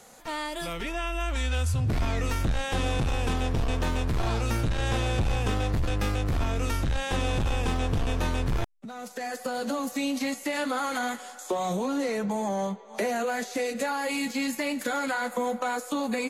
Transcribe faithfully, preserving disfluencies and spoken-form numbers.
La vida, la vida es un carrusel, carrusel, carrusel. Na festa do fim de semana, só rolê bom. Ela chega e desencana com passo bem